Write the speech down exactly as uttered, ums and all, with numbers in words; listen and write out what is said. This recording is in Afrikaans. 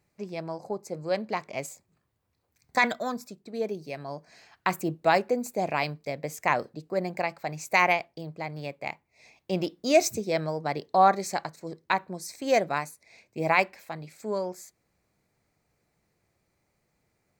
die hemel, God se woonplek is, kan ons die tweede hemel as die buitenste ruimte beskou, die koninkryk van die sterre en planete. En die eerste hemel wat die aarde se atmosfeer was, die ryk van die voëls